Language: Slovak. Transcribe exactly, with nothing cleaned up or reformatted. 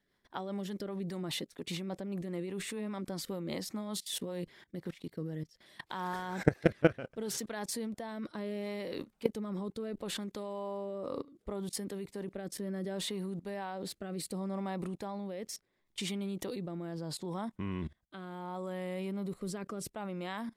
ale môžem to robiť doma všetko. Čiže ma tam nikto nevyrušuje, mám tam svoju miestnosť, svoj mekočký koberec. A proste pracujem tam a je, keď to mám hotové, pošlem to producentovi, ktorý pracuje na ďalšej hudbe a spraví z toho normálne brutálnu vec. Čiže není to iba moja zásluha. Mm. Ale jednoducho základ spravím ja,